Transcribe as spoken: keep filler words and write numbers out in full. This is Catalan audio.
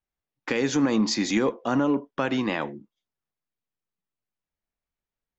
Que és una incisió en el perineu.